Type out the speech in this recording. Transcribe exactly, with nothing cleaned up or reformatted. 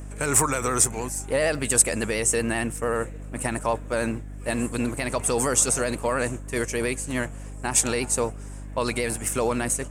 Hell for leather, I suppose. Yeah, it'll be just getting the base in then for Mechanic Cup, and then when the Mechanic Cup's over, it's just around the corner in two or three weeks in your National League, so all the games will be flowing nicely.